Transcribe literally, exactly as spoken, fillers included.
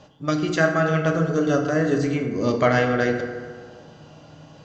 बाकी चार पाँच घंटा तो निकल जाता है, जैसे कि पढ़ाई वढ़ाई